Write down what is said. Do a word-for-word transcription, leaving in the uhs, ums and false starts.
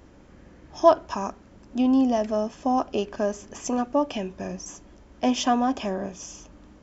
HortPark Unilever four Acres Singapore Campus and Shamah Terrace